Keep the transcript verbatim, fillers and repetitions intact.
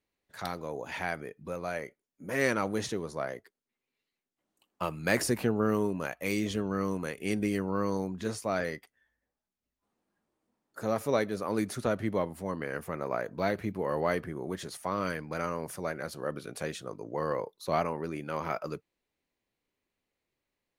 Chicago will have it. But like, man, I wish there was like a Mexican room, an Asian room, an Indian room, just like, because I feel like there's only two type of people I perform in front of, like black people or white people, which is fine, but I don't feel like that's a representation of the world. So I don't really know how other